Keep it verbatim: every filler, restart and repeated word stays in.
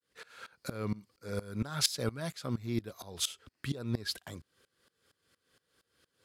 Um, uh, naast zijn werkzaamheden als pianist en